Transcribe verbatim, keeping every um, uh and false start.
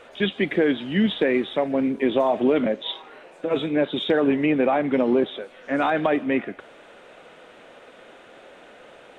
just because you say someone is off limits doesn't necessarily mean that I'm going to listen. And I might make a